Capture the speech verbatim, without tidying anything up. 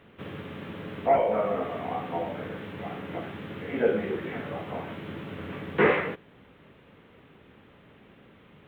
Oh, no, no, no, no, I'll call him later. Fine, fine. He doesn't need to return it, I'll call him.